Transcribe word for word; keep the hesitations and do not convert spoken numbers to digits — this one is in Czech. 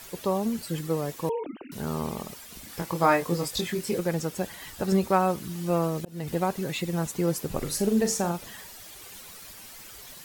o tom, což bylo jako uh, taková jako zastřešující organizace. Ta vznikla v dnech devátého až jedenáctého listopadu sedmdesát.